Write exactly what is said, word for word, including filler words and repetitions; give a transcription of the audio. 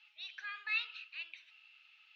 recombine and